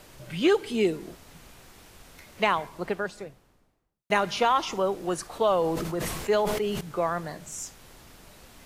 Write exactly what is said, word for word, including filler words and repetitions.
rebuke you. Now, look at verse three. Now Joshua was clothed with filthy garments,